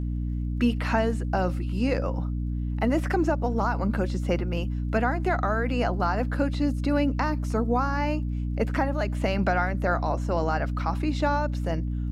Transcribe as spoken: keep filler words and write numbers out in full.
because of you. And this comes up a lot when coaches say to me, but aren't there already a lot of coaches doing X or Y? It's kind of like saying, but aren't there also a lot of coffee shops? And